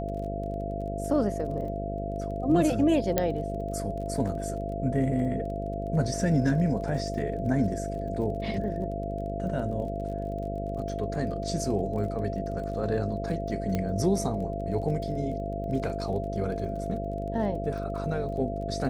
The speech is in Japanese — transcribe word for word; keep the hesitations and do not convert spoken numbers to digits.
そうですよね。あんまりイメージないですね。そう、そうなんです。で、まあ、実際に波も大してないんですけれど、ただあの、まあ、ちょっとタイの地図を思い浮かべていただくと、あれあのタイっていう国がゾウさんを横向きに見た顔って言われてるんですね。はい。で、は鼻がこう下に